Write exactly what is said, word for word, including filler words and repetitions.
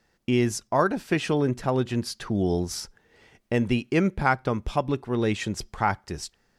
is artificial intelligence tools and the impact on public relations practice.